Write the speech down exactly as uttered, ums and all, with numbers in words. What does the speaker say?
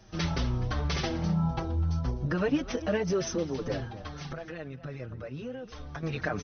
Говорит Радио Свобода. В программе «Поверх барьеров» американский